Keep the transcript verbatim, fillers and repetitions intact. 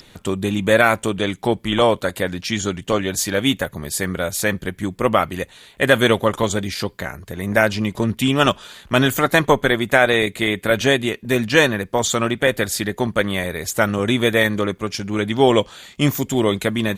deliberato del copilota che ha deciso di togliersi la vita, come sembra sempre più probabile, è davvero qualcosa di scioccante. Le indagini continuano, ma nel frattempo, per evitare che tragedie del genere possano ripetersi, le compagnie aeree stanno rivedendo le procedure di volo. In futuro in cabina